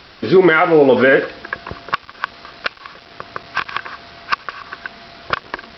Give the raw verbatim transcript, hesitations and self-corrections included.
Zoom out a little bit.